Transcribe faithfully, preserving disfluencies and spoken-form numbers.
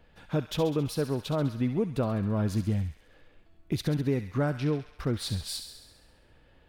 had told them several times that he would die and rise again. It's going to be a gradual process.